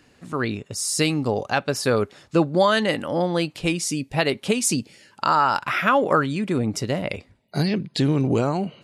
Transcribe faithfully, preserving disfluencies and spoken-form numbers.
every single episode, the one and only Casey Pettit. Casey, uh, how are you doing today? I am doing well.